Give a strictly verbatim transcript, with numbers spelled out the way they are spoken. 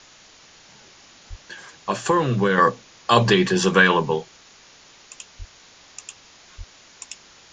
A firmware update is available.